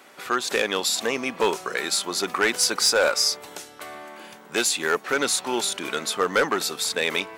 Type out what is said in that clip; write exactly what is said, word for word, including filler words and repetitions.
The first annual Snamey Boat Race was a great success. This year, apprentice school students who are members of Snamey